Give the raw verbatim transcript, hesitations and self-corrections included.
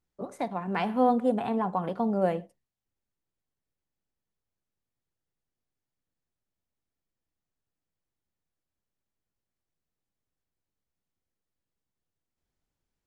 cũng sẽ thoải mái hơn khi mà em làm quản lý con người.